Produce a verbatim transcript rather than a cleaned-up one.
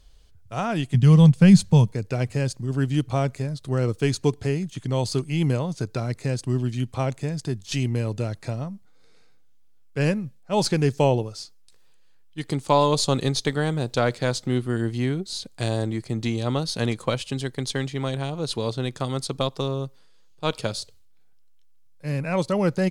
Ah, you can do it on Facebook at Diecast Movie Review Podcast, where I have a Facebook page. You can also email us at diecast movie review podcast at gmail dot com. Ben, how else can they follow us? You can follow us on Instagram at Diecast Movie Reviews, and you can D M us any questions or concerns you might have, as well as any comments about the podcast. And Alice, I want to thank